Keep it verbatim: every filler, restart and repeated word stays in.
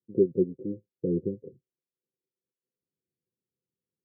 J'aime pas du tout, ça m'étonne.